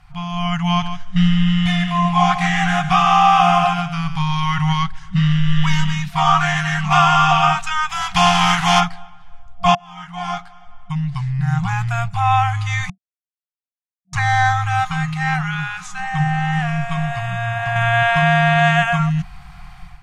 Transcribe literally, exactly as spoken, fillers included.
Boardwalk, people walking above the boardwalk. We'll be falling in love to the boardwalk, boardwalk. Now at the park you hear the sound of a carousel.